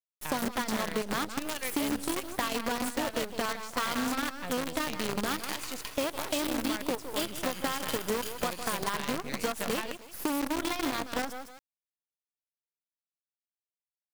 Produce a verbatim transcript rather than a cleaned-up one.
सन्तानब्बेमा Hsinchu ताइवानको एउटा फार्ममा एउटा बिउमा एफएमडीको एक प्रकारको रोग पत्ता लाग्यो जसले सुँगुरलाई मात्र